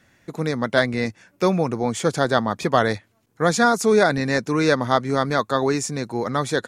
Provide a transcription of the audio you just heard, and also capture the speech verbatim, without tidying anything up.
ခုနှစ်မတိုင်ခင်သုံးပုံတစ်ပုံလျှော့ချကြမှာဖြစ်ပါတယ်။ရုရှားအစိုးရအနေနဲ့သူတို့ရဲ့မဟာဗျူဟာမြောက်ကာကွယ်ရေးစနစ်ကိုအနောက်ရှက်